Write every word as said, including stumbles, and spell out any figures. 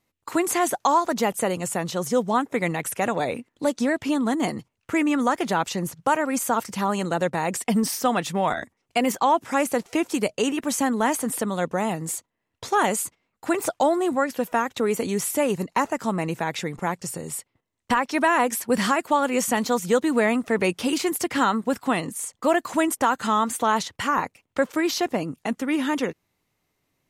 Quince has all the jet-setting essentials you'll want for your next getaway, like European linen, premium luggage options, buttery soft Italian leather bags, and so much more. And is all priced at fifty to eighty percent less than similar brands. Plus, Quince only works with factories that use safe and ethical manufacturing practices. Pack your bags with high-quality essentials you'll be wearing for vacations to come with Quince. Go to quince.com slash pack for free shipping and three hundred